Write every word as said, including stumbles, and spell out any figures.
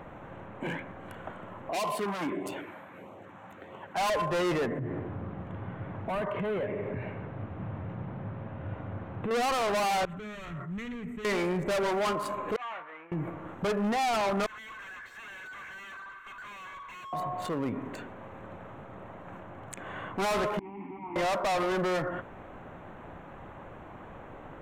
Obsolete, outdated, archaic. Throughout our lives, there are many things that were once thriving, but now no longer exist or have become obsolete. When I was a kid growing up, I remember